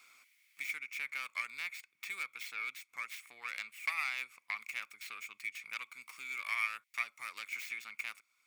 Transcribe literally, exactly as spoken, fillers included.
Be sure to check out our next two episodes, parts four and five, on Catholic social teaching. That'll conclude our five-part lecture series on Catholic